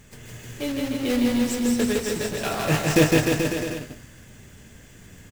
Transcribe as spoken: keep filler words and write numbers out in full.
In, in, in specific